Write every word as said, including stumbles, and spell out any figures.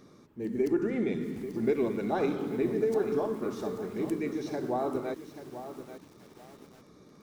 Maybe they were dreaming. In the middle of the night, maybe they were drunk or something. Maybe they just had wild imagination.